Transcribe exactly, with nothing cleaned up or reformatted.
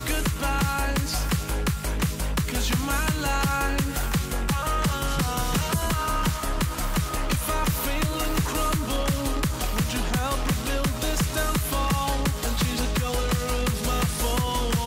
goodbyes, 'cause you're my life. If I fail and crumble, would you help rebuild this downfall and change the color of my phone?